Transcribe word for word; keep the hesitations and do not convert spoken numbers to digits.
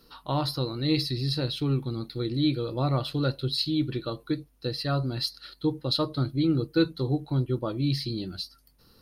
Aastal on Eestis ise sulgunud või liiga vara suletud siibriga kütteseadmest tuppa sattunud vingu tõttu hukkunud juba viis inimest.